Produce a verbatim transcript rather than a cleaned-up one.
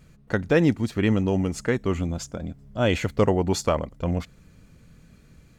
когда-нибудь время No Man's Sky тоже настанет. А, еще второго Дустана, потому что